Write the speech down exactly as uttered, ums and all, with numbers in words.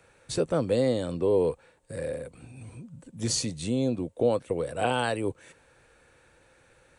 Você também andou é, decidindo contra o erário.